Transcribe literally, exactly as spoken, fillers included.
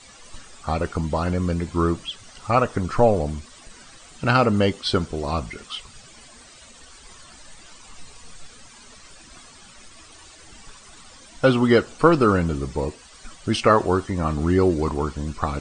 how to combine them into groups, how to control them, and how to make simple objects. As we get further into the book, we start working on real woodworking projects.